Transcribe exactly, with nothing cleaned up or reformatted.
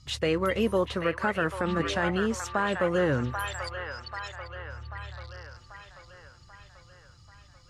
they were able to recover from the Chinese spy balloon.